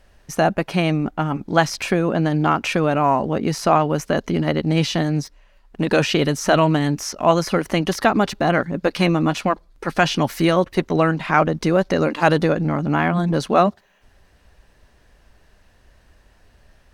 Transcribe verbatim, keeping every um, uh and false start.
that became um, less true and then not true at all. What you saw was that the United Nations, negotiated settlements, all this sort of thing just got much better. It became a much more professional field. People learned how to do it. They learned how to do it in Northern Ireland as well.